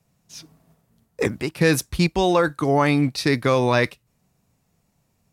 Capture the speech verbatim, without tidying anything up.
because people are going to go like,